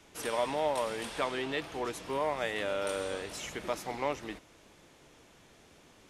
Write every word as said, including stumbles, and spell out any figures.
C'est vraiment une paire de lunettes pour le sport et euh, si je fais pas semblant, je mets